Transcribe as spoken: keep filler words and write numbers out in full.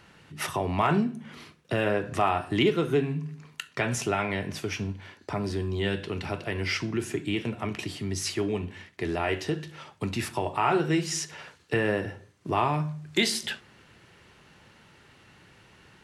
Frau Mann äh, war Lehrerin, ganz lange, inzwischen pensioniert und hat eine Schule für ehrenamtliche Mission geleitet. Und die Frau Ahlrichs äh, war, ist